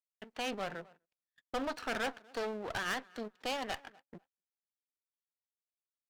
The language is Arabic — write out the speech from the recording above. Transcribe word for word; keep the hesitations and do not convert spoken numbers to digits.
بتاعي بره. فما اتخرجت وقعدت وبتاع لا